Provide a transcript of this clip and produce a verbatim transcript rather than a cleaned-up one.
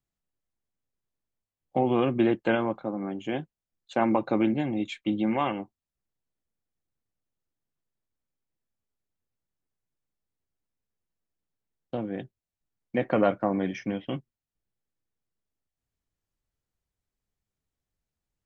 Olur, biletlere bakalım önce. Sen bakabildin mi? Hiç bilgin var mı? Tabii. Ne kadar kalmayı düşünüyorsun?